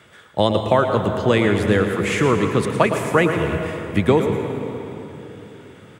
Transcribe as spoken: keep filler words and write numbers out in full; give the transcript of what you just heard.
on the part of the players there for sure, because quite frankly, if you go